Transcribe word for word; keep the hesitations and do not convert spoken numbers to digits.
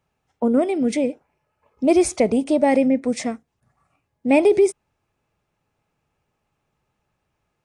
उन्होंने मुझे मेरी स्टडी के बारे में पूछा। मैंने भी